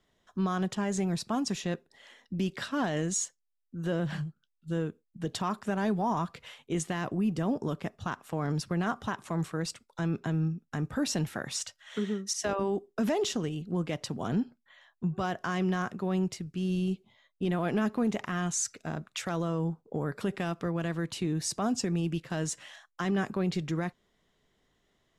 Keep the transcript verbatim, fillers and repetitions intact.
monetizing or sponsorship because the the the talk that I walk is that we don't look at platforms. We're not platform first. I'm I'm I'm person first. Mm-hmm. So eventually we'll get to one, but I'm not going to be, you know, I'm not going to ask uh, Trello or ClickUp or whatever to sponsor me because I'm not going to direct